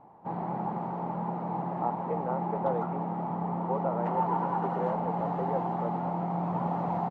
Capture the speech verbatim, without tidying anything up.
Azken nahasketarekin, bota gainetik azukreak eta teia bukatzen.